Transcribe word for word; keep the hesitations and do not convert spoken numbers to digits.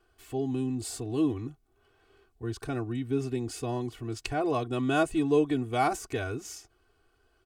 Full Moon Saloon, where he's kind of revisiting songs from his catalog. Now, Matthew Logan Vasquez